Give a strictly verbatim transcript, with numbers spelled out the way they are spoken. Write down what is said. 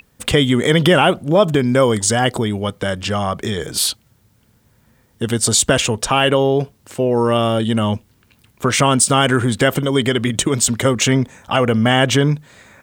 K U. And again, I'd love to know exactly what that job is. If it's a special title for, uh, you know, for Sean Snyder, who's definitely going to be doing some coaching, I would imagine.